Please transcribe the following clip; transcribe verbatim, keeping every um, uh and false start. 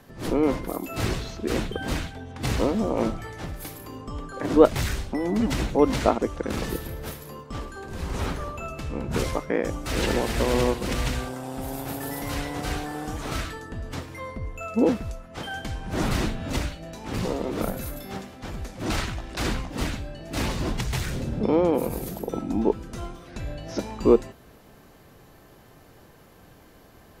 Hmm, mampus dia. Hmm. Eh, dua. Hmm, oh ditarik ternyata. Hmm, dia pakai motor. Hmm. Nah. Hmm, combo sekut.